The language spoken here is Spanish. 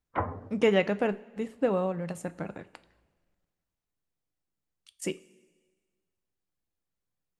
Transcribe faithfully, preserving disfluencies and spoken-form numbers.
Que ya que perdiste, te voy a volver a hacer perder. Sí.